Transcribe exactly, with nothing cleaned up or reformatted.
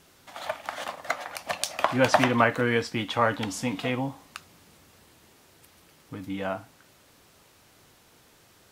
U S B to micro U S B charge and sync cable with the uh,